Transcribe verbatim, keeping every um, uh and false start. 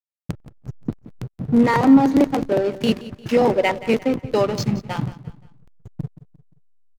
Nada más le faltó decir: yo, gran jefe, toro sentado.